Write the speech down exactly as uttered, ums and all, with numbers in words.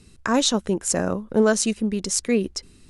I shall think so, unless you can be discreet.